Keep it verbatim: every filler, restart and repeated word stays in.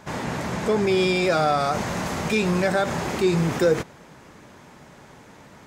ก็มีกิ่งนะครับกิ่งเกิด